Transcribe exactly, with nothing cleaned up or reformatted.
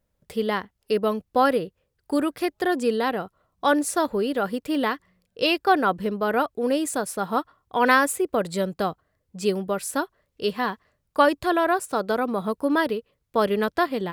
ଥିଲା ଏବଂ ପରେ କୁରୁକ୍ଷେତ୍ର ଜିଲ୍ଲାର ଅଂଶ ହୋଇ ରହିଥିଲା ଏକ ନଭେମ୍ବର ଉଣେଇଶଶହ ଅଣାଅଶୀ ପର୍ଯ୍ୟନ୍ତ, ଯେଉଁ ବର୍ଷ ଏହା କୈଥଲର ସଦର ମହକୁମାରେ ପରିଣତ ହେଲା ।